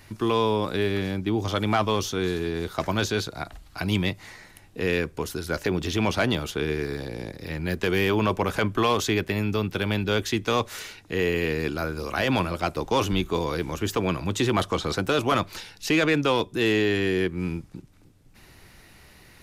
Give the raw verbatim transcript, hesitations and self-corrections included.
ejemplo, eh, dibujos animados eh, japoneses, a, anime, eh, pues desde hace muchísimos años. Eh, en E T V uno, por ejemplo, sigue teniendo un tremendo éxito eh, la de Doraemon, el gato cósmico. Hemos visto, bueno, muchísimas cosas. Entonces, bueno, sigue habiendo... Eh,